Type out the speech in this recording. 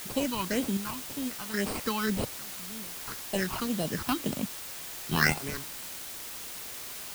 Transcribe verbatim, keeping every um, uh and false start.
Cable, there's nineteen other storage units that are sold by this company. Right, man.